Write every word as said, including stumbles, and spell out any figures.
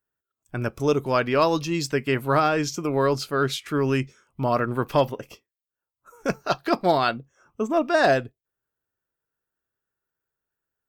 and the political ideologies that gave rise to the world's first truly modern republic. Come on, that's not bad.